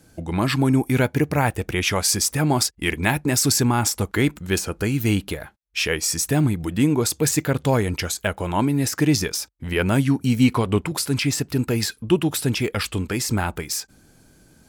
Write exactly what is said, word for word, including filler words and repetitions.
Dauguma žmonių yra pripratę prie šios sistemos ir net nesusimąsto, kaip visa tai veikia. Šiai sistemai būdingos pasikartojančios ekonominės krizės. Viena jų įvyko du tūkstančiai septintais - du tūkstančiai aštuntais metais.